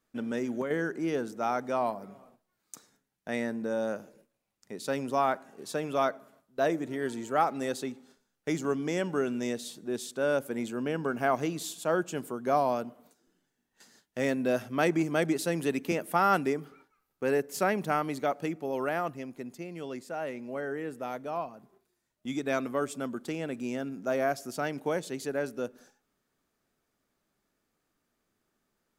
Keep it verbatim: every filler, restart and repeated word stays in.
to me, where is thy God? And uh, it seems like it seems like David here, as he's writing this, he he's remembering this this stuff, and he's remembering how he's searching for God. And uh, maybe maybe it seems that he can't find Him, but at the same time, he's got people around him continually saying, "Where is thy God?" You get down to verse number ten again. They ask the same question. He said, "As the